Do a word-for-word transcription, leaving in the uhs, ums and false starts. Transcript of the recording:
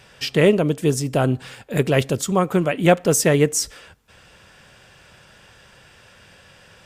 stellen, damit wir sie dann äh, gleich dazu machen können, weil ihr habt das ja jetzt